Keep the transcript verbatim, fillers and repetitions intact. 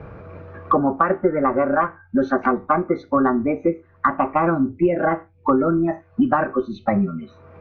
Como parte de la guerra, los asaltantes holandeses atacaron tierras, colonias y barcos españoles.